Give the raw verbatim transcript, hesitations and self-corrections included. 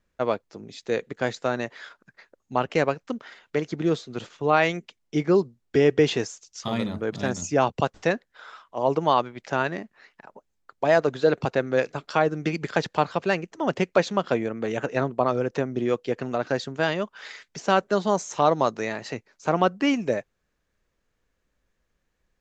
baktım. İşte birkaç tane markaya baktım. Belki biliyorsundur. Flying Eagle B beş S sanırım. Aynen, Böyle bir tane aynen. siyah paten. Aldım abi bir tane. Ya, bayağı da güzel paten. Böyle kaydım bir, birkaç parka falan gittim ama tek başıma kayıyorum. Böyle yakın, yanımda bana öğreten biri yok. Yakınımda arkadaşım falan yok. Bir saatten sonra sarmadı yani. Şey sarmadı değil de